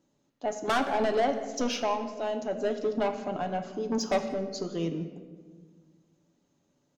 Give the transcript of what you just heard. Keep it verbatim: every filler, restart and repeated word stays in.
Das mag eine letzte Chance sein, tatsächlich noch von einer Friedenshoffnung zu reden.